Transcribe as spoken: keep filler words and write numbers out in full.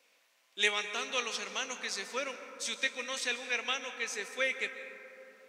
levantando a los hermanos que se fueron. Si usted conoce a algún hermano que se fue, que